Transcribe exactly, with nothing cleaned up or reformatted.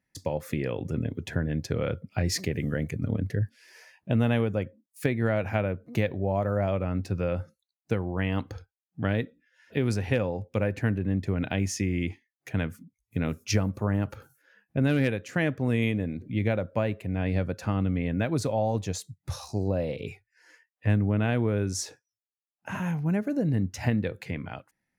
baseball field, and it would turn into a ice skating rink in the winter. And then I would like figure out how to get water out onto the the ramp, right? It was a hill, but I turned it into an icy kind of, you know, jump ramp. And then we had a trampoline, and you got a bike, and now you have autonomy. And that was all just play. And when I was, ah, whenever the Nintendo came out,